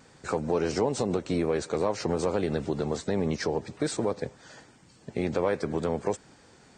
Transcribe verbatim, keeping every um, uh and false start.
Їхав Борис Джонсон до Києва і сказав, що ми взагалі не будемо з ними нічого підписувати. І давайте будемо просто